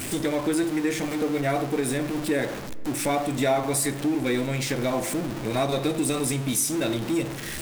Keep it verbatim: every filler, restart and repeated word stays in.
Sim, tem uma coisa que me deixa muito agoniado, por exemplo, que é o fato de a água ser turva e eu não enxergar o fundo. Eu nado há tantos anos em piscina limpinha